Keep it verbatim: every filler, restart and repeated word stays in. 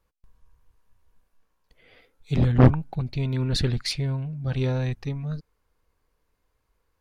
El álbum contiene una selección variada de temas de la discografía de Pink Floyd.